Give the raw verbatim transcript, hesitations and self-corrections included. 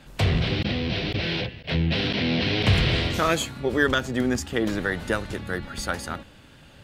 Taj, what we're about to do in this cage is a very delicate, very precise operation.